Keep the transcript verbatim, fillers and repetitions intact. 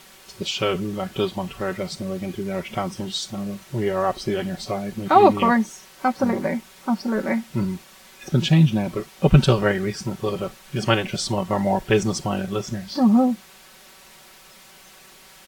The show back to his one-to-wear dress and like into the Irish dancing, just know that we are absolutely on your side. Oh, of course. Absolutely. Absolutely. Mm. It's been changed now, but up until very recently, this might interest some of our more business-minded listeners. Uh-huh.